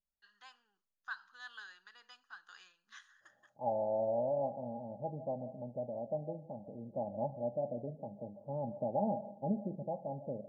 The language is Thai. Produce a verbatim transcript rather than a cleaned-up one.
เด้งฝั่งเพื่อนเลยไม่ได้เด้งฝั่งตัวเองอ๋ออ่าอ่าถ้าเป็นกรมันมันจะแบบว่าต้องเด้งฝั่งตัวเองก่อนเนาะแล้วก็ไปเด้งฝั่งตรงข้ามแต่ว่าอันนี้คือเฉพาะการเสิร์ฟ